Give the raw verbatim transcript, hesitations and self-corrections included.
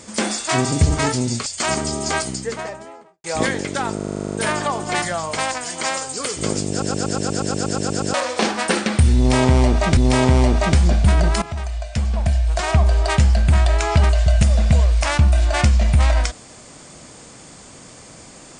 Can't stop the culture, y'all.